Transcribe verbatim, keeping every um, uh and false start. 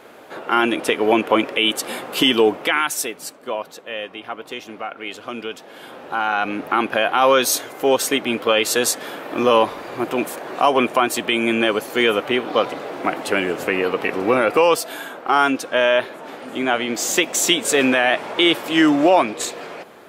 and it can take a one point eight kilo gas. It's got uh, the habitation battery is one hundred um, ampere hours, four sleeping places. Although I don't, I wouldn't fancy being in there with three other people. Well, it might be too many with three other people, wouldn't it, of course. And uh, you can have even six seats in there if you want.